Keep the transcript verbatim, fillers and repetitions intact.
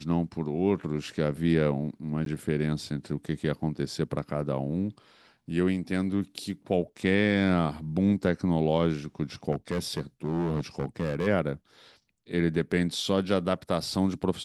não por outros, que havia um, uma diferença entre o que, que ia acontecer para cada um. E eu entendo que qualquer boom tecnológico de qualquer setor, de qualquer era, ele depende só de adaptação de